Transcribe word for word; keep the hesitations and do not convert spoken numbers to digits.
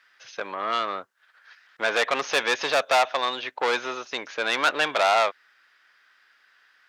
essa semana. Mas aí quando você vê, você já tá falando de coisas assim que você nem lembrava.